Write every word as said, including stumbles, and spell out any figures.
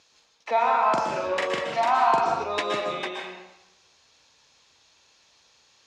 Castro, Castro.